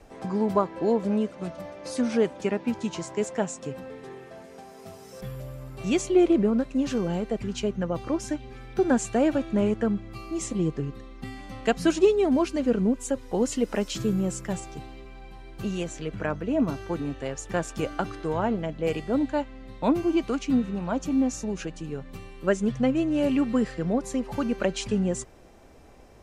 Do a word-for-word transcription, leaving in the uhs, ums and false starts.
глубоко вникнуть в сюжет терапевтической сказки. Если ребенок не желает отвечать на вопросы, то настаивать на этом не следует. К обсуждению можно вернуться после прочтения сказки. Если проблема, поднятая в сказке, актуальна для ребенка, он будет очень внимательно слушать ее. Возникновение любых эмоций в ходе прочтения сказки